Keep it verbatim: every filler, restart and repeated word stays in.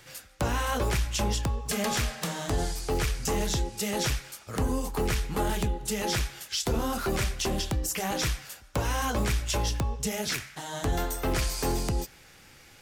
Получишь, держи, а, держи, держи, руку мою держи, что хочешь, скажи. Получишь, держи, а.